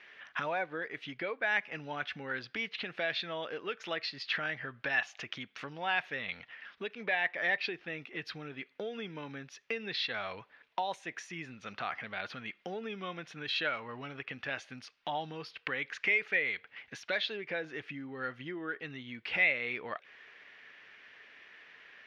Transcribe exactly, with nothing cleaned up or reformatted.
However, if you go back and watch Maura's beach confessional, it looks like she's trying her best to keep from laughing. Looking back, I actually think it's one of the only moments in the show, all six seasons I'm talking about, it's one of the only moments in the show where one of the contestants almost breaks kayfabe. Especially because if you were a viewer in the U K or